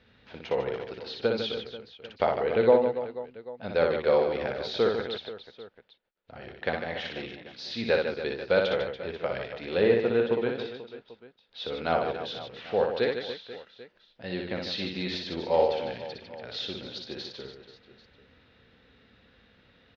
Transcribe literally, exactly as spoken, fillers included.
inventory of the dispenser to power it on, and there we go, we have a circuit. Now you can actually see that a bit better if I delay it a little bit. So now it is on four ticks, and you can see these two alternating as soon as this turns.